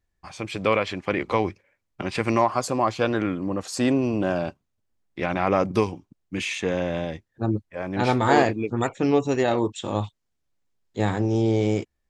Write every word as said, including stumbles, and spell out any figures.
ما حسمش الدوري عشان فريق قوي. انا شايف ان هو حسمه عشان المنافسين آه، يعني على قدهم، مش آه، انا يعني انا مش فريق معاك اللي. انا معاك في النقطه دي قوي بصراحه. يعني